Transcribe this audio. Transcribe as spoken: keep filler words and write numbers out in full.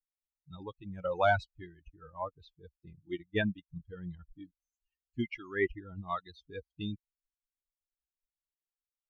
Now looking at our last period here, August fifteenth, we'd again be comparing our future rate here on August fifteenth.